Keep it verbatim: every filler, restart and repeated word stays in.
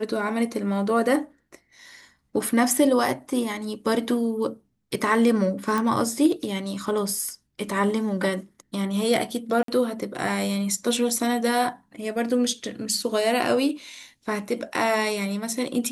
برضو عملت الموضوع ده، وفي نفس الوقت يعني برضو اتعلموا. فاهمة قصدي؟ يعني خلاص اتعلموا بجد. يعني هي اكيد برضو هتبقى يعني ستاشر سنة، ده هي برضو مش مش صغيرة قوي. فهتبقى يعني مثلا انتي